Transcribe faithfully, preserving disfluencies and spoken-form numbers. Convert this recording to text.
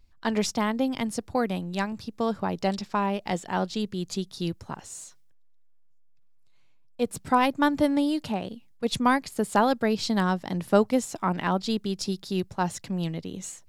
understanding and supporting young people who identify as L G B T Q plus. It's Pride Month in the U K, which marks the celebration of and focus on L G B T Q plus communities.